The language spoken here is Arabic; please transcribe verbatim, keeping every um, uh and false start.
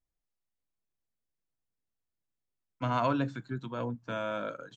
ما هقول لك فكرته بقى وانت